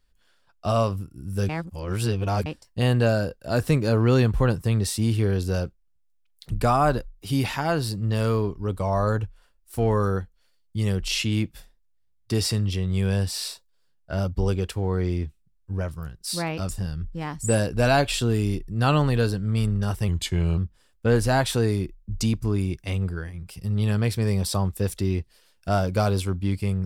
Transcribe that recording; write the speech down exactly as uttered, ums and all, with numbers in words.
of the and uh, I think a really important thing to see here is that God, he has no regard for, you know, cheap, disingenuous, obligatory reverence right. of him. Yes. That that actually not only does it mean nothing to him, but it's actually deeply angering. And, you know, it makes me think of Psalm fifty. Uh, God is rebuking